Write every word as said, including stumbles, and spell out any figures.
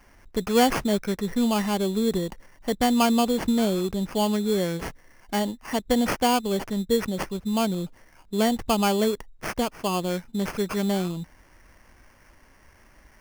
The dressmaker to whom I had alluded had been my mother's maid in former years, and had been established in business with money lent by my late stepfather, Mister Germain.